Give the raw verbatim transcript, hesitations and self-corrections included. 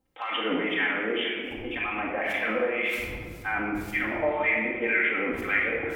positive lead generation. We can, unlike that, heavily, um, you know, all the indicators are inflated.